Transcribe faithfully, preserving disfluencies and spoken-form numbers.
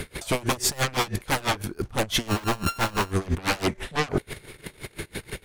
So they sounded kind of punchy, a little kind of really bright.